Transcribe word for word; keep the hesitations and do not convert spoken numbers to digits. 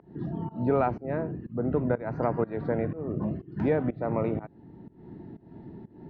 jelasnya bentuk dari astral projection itu dia bisa melihat